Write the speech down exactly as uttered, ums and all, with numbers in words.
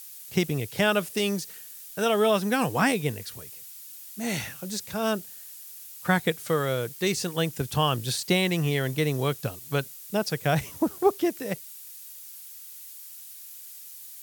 keeping account of things. And then I realized I'm going away again next week. Man, I just can't crack it for a decent length of time, just standing here and getting work done. But that's okay. We'll get there.